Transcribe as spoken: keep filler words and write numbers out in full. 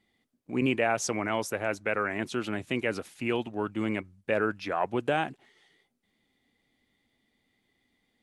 we need to ask someone else that has better answers. And I think as a field, we're doing a better job with that.